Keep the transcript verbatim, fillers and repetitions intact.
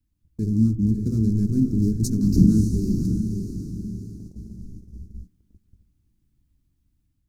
Era una atmósfera de guerra impidió que se abandonara el proyecto.